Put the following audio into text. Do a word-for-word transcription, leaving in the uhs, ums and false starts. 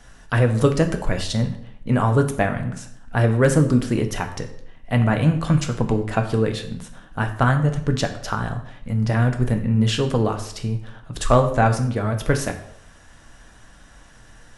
I have looked at the question in all its bearings, I have resolutely attacked it, and by incontrovertible calculations, I find that a projectile endowed with an initial velocity of twelve thousand yards per second